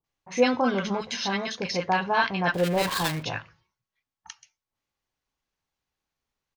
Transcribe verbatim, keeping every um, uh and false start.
con los muchos años que se tarda en aprender Hanja.